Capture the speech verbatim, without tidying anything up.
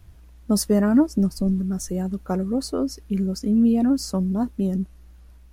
Los veranos no son demasiado calurosos y los inviernos son más bien